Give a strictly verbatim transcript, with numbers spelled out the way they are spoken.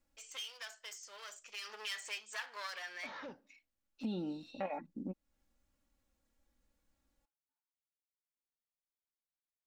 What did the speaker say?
Sendo as pessoas, criando minhas redes agora, né? Sim, é.